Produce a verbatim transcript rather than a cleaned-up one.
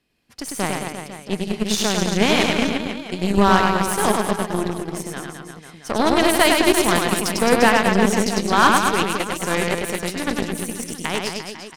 to say, if you can show them that you are yourself a good listener. So all I'm going to say for this one is to go back and listen to last week's episode, episode two hundred sixty-eight,